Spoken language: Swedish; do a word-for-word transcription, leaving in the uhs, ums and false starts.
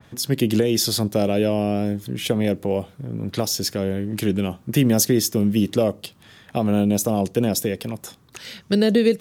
Inte så mycket glaze och sånt där. Jag kör mer på de klassiska kryddorna. Timjanskvist och en vitlök använder jag nästan alltid när jag steker något. Men när du vill